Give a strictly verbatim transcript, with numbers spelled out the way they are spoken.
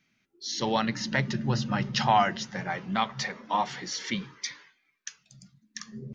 So unexpected was my charge that I knocked him off his feet.